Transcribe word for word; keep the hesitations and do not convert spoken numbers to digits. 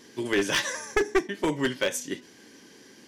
Trouvez ça. Il faut que vous le fassiez.